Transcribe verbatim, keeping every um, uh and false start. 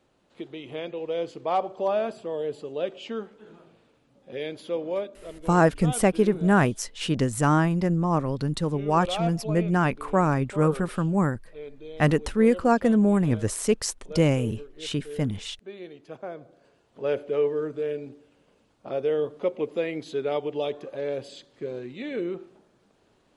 It could be handled as a Bible class or as a lecture. And so what? I'm Five consecutive nights she designed and modeled until the watchman's midnight cry drove her from work. And at three o'clock in the morning of the sixth day, she finished. If there be any time left over, then uh, there are a couple of things that I would like to ask uh, you